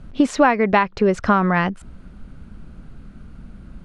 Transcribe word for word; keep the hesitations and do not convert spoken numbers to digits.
He swaggered back to his comrades.